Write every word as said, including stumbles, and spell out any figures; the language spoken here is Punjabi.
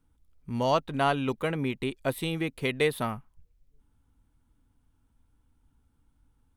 ਮੌਤ ਨਾਲ ਲੁਕਣ ਮੀਟੀ ਅਸੀਂ ਵੀ ਖੇਡੇ ਸਾਂ.